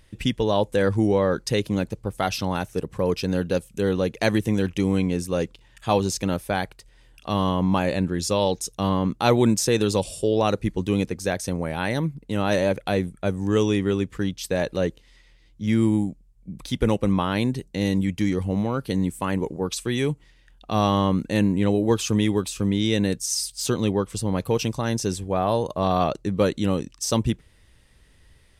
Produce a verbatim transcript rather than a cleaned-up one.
People out there who are taking like the professional athlete approach, and they're def- they're like everything they're doing is like, how is this going to affect um, my end result? Um, I wouldn't say there's a whole lot of people doing it the exact same way I am. You know, I I I've really really preached that like you keep an open mind and you do your homework and you find what works for you. Um, and you know, what works for me works for me, and it's certainly worked for some of my coaching clients as well. Uh, but you know, some people.